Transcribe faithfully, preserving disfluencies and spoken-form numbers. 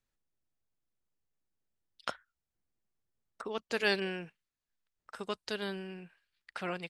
그것들은, 그것들은, 그러니까